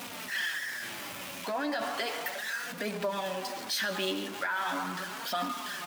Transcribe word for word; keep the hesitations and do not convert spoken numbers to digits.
Growing up thick, big boned, chubby, round, plump,